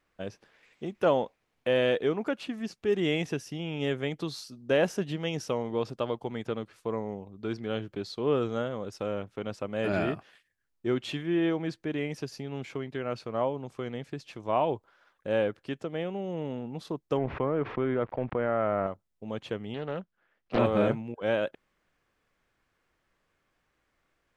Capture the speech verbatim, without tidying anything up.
Mas, então, é, eu nunca tive experiência assim em eventos dessa dimensão, igual você estava comentando que foram dois milhões de pessoas, né? Essa, foi nessa média aí. É. Eu tive uma experiência assim num show internacional, não foi nem festival, é, porque também eu não, não sou tão fã, eu fui acompanhar uma tia minha, né? Que ela é, Aham. mu- é